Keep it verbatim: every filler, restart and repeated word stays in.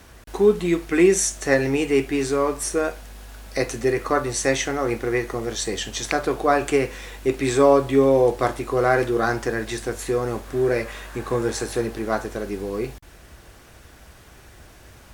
Could you please tell me the episodes at the recording session or in private conversation? C'è stato qualche episodio particolare durante la registrazione oppure in conversazioni private tra di voi?